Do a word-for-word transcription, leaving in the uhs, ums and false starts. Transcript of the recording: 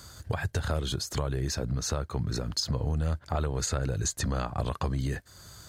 وحتى خارج أستراليا يسعد مساكم إذا عم تسمعونا على وسائل الاستماع الرقمية.